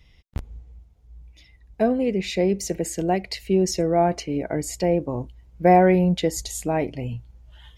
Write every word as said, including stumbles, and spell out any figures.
Only the shapes of a select few Sorati are stable, varying just slightly.